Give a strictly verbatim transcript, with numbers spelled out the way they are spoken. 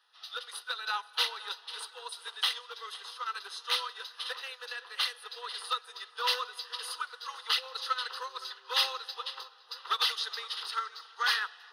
Let me spell it out for you. There's forces in this universe that's trying to destroy you. They're aiming at the heads of all your sons and your daughters. They're swimming through your waters trying to cross your borders. But revolution means we turn it around.